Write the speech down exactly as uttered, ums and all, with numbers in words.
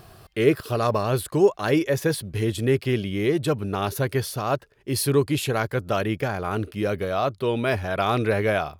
ایک خلاباز کو I S S بھیجنے کے لیے جب ناسا کے ساتھ اسرو کی شراکت داری کا اعلان کیا گیا تو میں حیران رہ گیا!